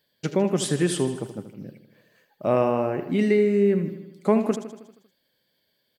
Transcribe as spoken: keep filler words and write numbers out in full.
конкурсы рисунков, например. А, Или конкурс